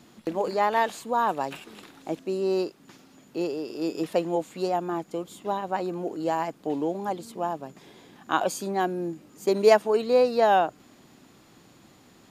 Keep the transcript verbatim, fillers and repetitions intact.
Mo ia la sua vai. Ai pe e e e fai ngofia amato sua vai mo ia e polonga le sua vai. A sina se mea foi le ia